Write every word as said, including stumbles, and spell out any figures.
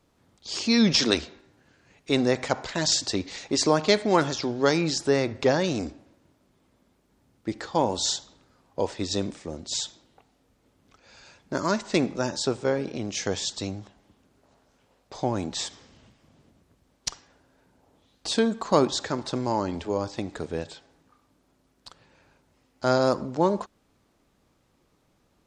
hugely in their capacity. It's like everyone has raised their game because of his influence. Now, I think that's a very interesting point. Two quotes come to mind while I think of it. Uh, one